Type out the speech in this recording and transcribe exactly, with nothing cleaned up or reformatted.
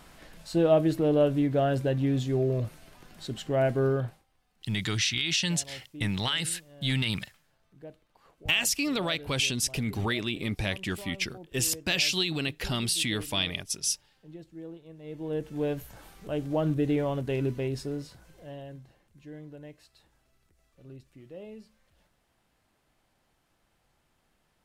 So obviously a lot of you guys that use your subscriber in negotiations, in life, you name it. Asking the right questions can greatly impact your future, especially when it comes to your finances. And just really enable it with like one video on a daily basis, and during the next at least few days